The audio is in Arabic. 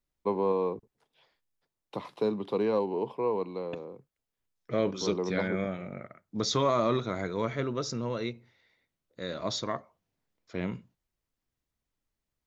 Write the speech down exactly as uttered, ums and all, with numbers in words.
بابا تحتال بطريقة أو بأخرى ولا اه ولا بالظبط من يعني ناحية؟ هو، بس هو اقول لك على حاجه، هو حلو بس ان هو ايه، آه، اسرع، فاهم؟